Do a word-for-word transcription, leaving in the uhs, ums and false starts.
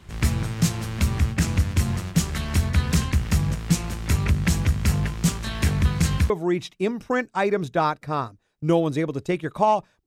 Have reached imprint items dot com. No one's able to take your call,